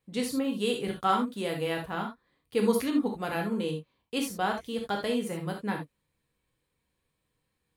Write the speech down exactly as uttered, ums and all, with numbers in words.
جس میں یہ اِرغام کیا گیا تھا کہ مسلم حکمرانوں نے اس بات کی قطعی زحمت نہ